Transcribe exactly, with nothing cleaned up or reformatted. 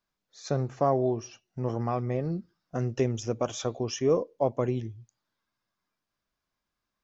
Se'n fa ús, normalment, en temps de persecució o perill.